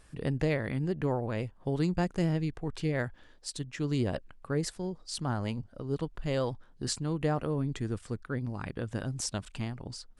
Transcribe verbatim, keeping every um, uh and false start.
and there, in the doorway, holding back the heavy portiere, stood Juliet, graceful, smiling, a little pale, this no doubt owing to the flickering light of the unsnuffed candles.